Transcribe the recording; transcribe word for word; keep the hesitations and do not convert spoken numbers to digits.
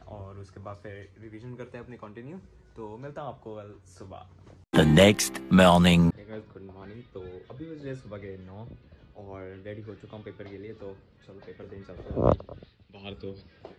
और उसके बाद फिर रिवीजन करते हैं अपनी कंटिन्यू। तो मिलता हूँ आपको कल सुबह। The next morning. Good morning. तो अभी बज रहे सुबह के नौ और रेडी हो चुका हूँ पेपर के लिए। तो चलो पेपर देने चलते हैं। बाहर तो